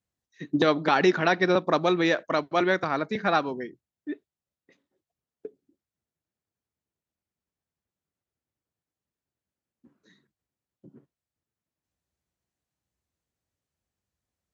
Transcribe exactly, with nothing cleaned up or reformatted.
जब गाड़ी खड़ा किया तो प्रबल भैया, प्रबल भैया तो हालत ही खराब हो गई।